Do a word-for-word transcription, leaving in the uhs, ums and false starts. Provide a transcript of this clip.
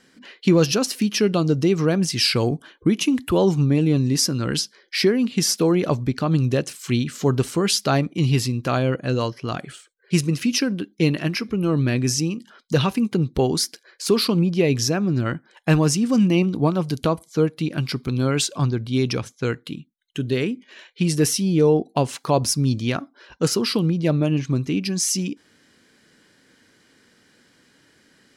He was just featured on the Dave Ramsey Show, reaching twelve million listeners, sharing his story of becoming debt-free for the first time in his entire adult life. He's been featured in Entrepreneur Magazine, The Huffington Post, Social Media Examiner, and was even named one of the top thirty entrepreneurs under the age of thirty. Today, he's the C E O of Cobbs Media, a social media management agency.